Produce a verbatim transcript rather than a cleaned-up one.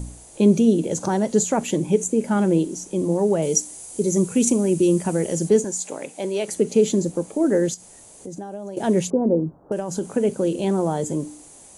Indeed, as climate disruption hits the economies in more ways, it is increasingly being covered as a business story, and the expectations of reporters is not only understanding, but also critically analyzing